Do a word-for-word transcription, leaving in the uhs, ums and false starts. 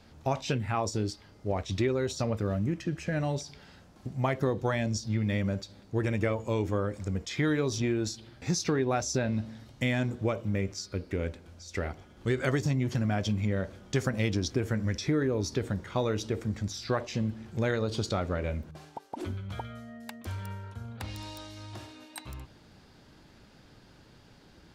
auction houses, watch dealers, some with their own YouTube channels, micro brands, you name it. We're going to go over the materials used, history lesson, and what makes a good strap. We have everything you can imagine here, different ages, different materials, different colors, different construction. Larry, let's just dive right in.